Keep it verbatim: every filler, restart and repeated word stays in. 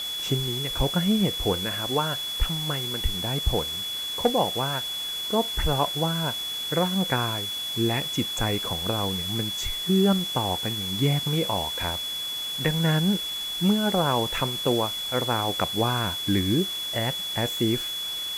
ชิ้นนี้เนี่ยเขาก็ให้เหตุผลนะครับว่าทำไมมันถึงได้ผลเขาบอกว่าก็เพราะว่าร่างกายและจิตใจของเราเนี่ยมันเชื่อมต่อกันอย่างแยกไม่ออกครับดังนั้นเมื่อเราทำตัวราวกับว่าหรือ act as if